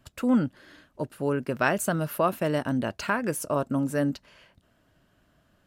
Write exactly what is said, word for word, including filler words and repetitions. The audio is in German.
tun, obwohl gewaltsame Vorfälle an der Tagesordnung sind.